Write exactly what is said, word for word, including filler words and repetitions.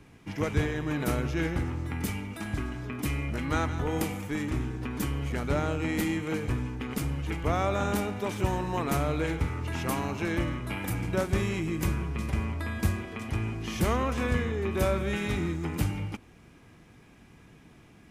Je dois déménager, mais ma pauvre fille, je viens d'arriver. J'ai pas l'intention de m'en aller, j'ai changé d'avis, changé d'avis.